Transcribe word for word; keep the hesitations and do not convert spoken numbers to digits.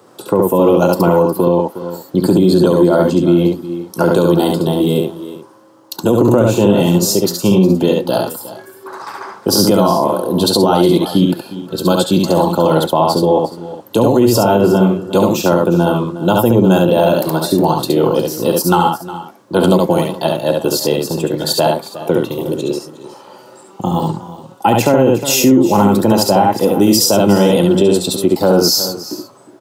Profoto, that's my workflow. You could use Adobe R G B or Adobe nineteen ninety-eight. No compression and sixteen bit depth. This is going to just allow you to keep as much detail and color as possible. Don't resize them, don't sharpen them, nothing with metadata unless you want to. It's, it's not, there's no point at, at this stage since you're going to stack thirteen images. Um, I try to shoot when I'm going to stack at least seven or eight images just because